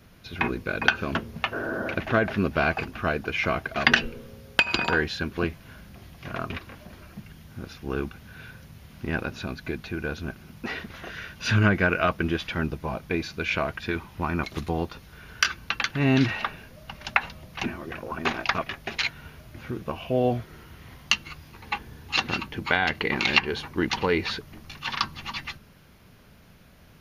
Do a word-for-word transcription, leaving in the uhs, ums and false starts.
This is really bad to film. I pried from the back and pried the shock up very simply. Um, this lube. Yeah, that sounds good too, doesn't it? So now I got it up and just turned the base of the shock to line up the bolt. And now we're going to line that up through the hole, front to back, and then just replace